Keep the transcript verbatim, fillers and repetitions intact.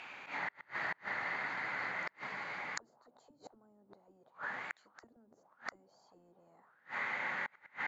постучись в мою дверь четырнадцатая серия.